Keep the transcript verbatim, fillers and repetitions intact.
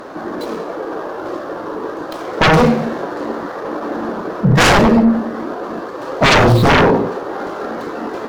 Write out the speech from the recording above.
Then also